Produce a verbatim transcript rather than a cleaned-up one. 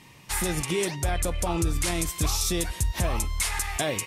Let's get back up on this gangster shit. Hey, hey.